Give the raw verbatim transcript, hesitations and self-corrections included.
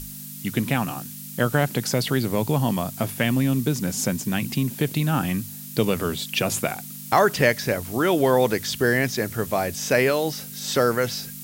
you can count on. Aircraft Accessories of Oklahoma, a family-owned business since nineteen fifty-nine, delivers just that. Our techs have real-world experience and provide sales, service,